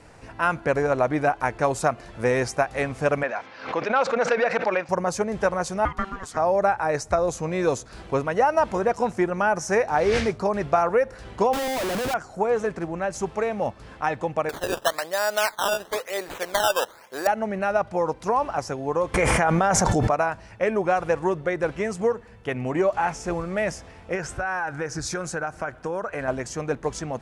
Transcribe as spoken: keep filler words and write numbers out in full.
han perdido la vida a causa de esta enfermedad. Continuamos con este viaje por la información internacional. Vamos ahora a Estados Unidos. Pues mañana podría confirmarse a Amy Coney Barrett como la nueva juez del Tribunal Supremo. Al comparecer esta mañana ante el Senado, la nominada por Trump aseguró que jamás ocupará el lugar de Ruth Bader Ginsburg, quien murió hace un mes. Esta decisión será factor en la elección del próximo